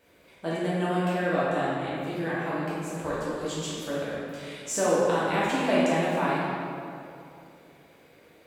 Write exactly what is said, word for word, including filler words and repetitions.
letting them know I care about them, and figuring out how we can support the relationship further. So um, after you've identified